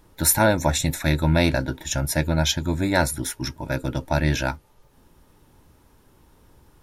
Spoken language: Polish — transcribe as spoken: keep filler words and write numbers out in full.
Dostałem właśnie twojego maila dotyczącego naszego wyjazdu służbowego do Paryża.